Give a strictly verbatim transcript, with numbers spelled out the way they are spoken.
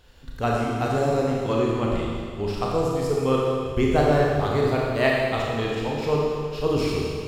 কাজী আজহার Ali college মাঠে ও সাতাশ December বেতাগায় Bagerhat এক আসনের সংসদ সদস্য